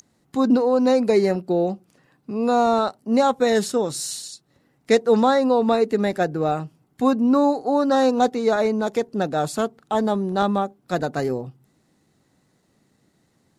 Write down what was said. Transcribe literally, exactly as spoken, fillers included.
Puno na yung gayam ko, nga ni Apesos, ket umay nga umay iti may kadwa, puno unay nga tiyain na ket nagasat, anam namak kadatayo.